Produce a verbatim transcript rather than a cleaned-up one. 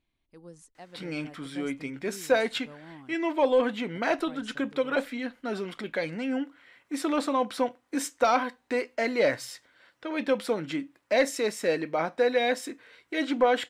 quinhentos e oitenta e sete, e no valor de método de criptografia, nós vamos clicar em nenhum e selecionar a opção Star T L S. Então vai ter a opção de S S L barra T L S e a de baixo